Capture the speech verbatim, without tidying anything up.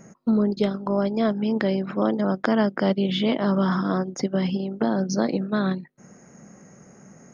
umuryango wa Nyampinga Yvonne wagaragarije abahanzi bahimbaza Imana